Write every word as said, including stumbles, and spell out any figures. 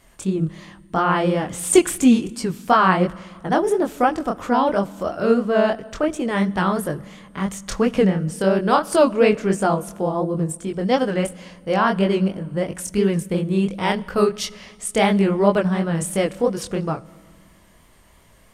team by uh, sixty to five, and that was in the front of a crowd of uh, over twenty-nine thousand at Twickenham. So not so great results for our women's team, but nevertheless they are getting the experience they need, and coach Stanley Robbenheimer has said for the Springbok